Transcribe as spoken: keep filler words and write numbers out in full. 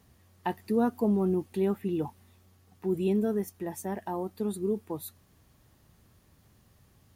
Actúa como nucleófilo, pudiendo desplazar a otros grupos.